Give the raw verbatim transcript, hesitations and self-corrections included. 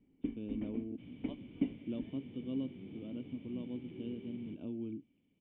لو خط لو خط غلط تبقى الرسمة كلها باظت، تعيدها تاني من الأول.